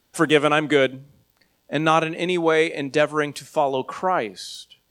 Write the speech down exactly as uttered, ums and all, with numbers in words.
forgiven, I'm good, and not in any way endeavoring to follow Christ.